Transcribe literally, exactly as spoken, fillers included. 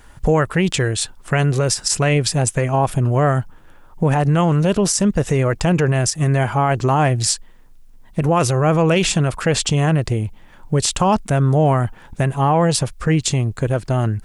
Poor creatures, friendless slaves as they often were, who had known little sympathy or tenderness in their hard lives. It was a revelation of Christianity which taught them more than hours of preaching could have done.